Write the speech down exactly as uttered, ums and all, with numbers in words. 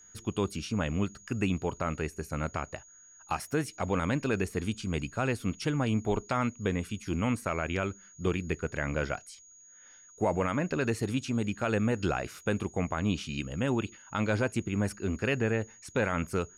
cu toții și mai mult cât de importantă este sănătatea. Astăzi, abonamentele de servicii medicale sunt cel mai important beneficiu non-salarial dorit de către angajați. Cu abonamentele de servicii medicale MedLife pentru companii și I M M-uri, angajații primesc încredere, speranță